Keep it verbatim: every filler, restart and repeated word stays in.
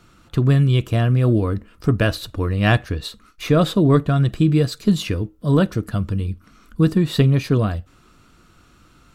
to win the Academy Award for Best Supporting Actress. She also worked on the P B S kids show Electric Company with her signature line,